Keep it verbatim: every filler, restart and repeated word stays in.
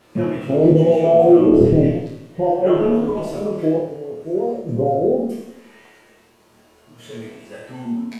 Gold. Vous savez les atouts.